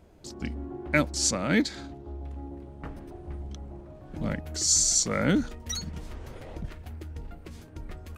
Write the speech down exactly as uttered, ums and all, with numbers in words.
to the outside, like so.